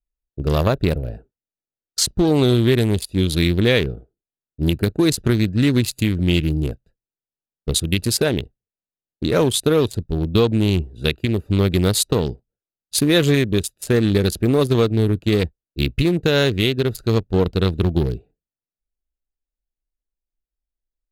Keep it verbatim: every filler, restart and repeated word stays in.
Глава первая. С полной уверенностью заявляю, никакой справедливости в мире нет. Посудите сами. Я устроился поудобней, закинув ноги на стол. Свежие бестселлеры Спиноза в одной руке и пинта вейдеровского портера в другой.